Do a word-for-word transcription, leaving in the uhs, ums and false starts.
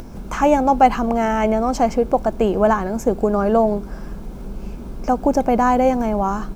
ถ้ายังต้องไปทำงานยังต้องใช้ชีวิตปกติเวลาอ่านหนังสือกูน้อยลงแล้วกูจะไปได้ได้ยังไงวะ